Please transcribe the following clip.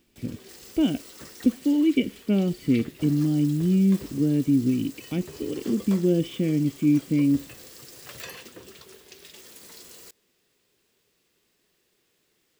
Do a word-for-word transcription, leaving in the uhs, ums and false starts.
But before we get started in my newsworthy week, I thought it would be worth sharing a few things.